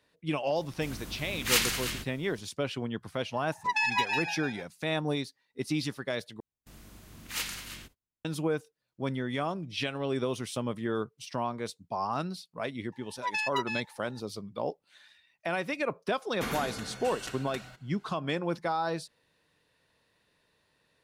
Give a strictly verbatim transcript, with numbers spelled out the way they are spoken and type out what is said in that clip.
you know, all the things that change over the course of ten years, especially when you're a professional athlete. You get richer, you have families. It's easier for guys to grow friends with when you're young. Generally, those are some of your strongest bonds, right? You hear people say like, it's harder to make friends as an adult. And I think it definitely applies in sports when like you come in with guys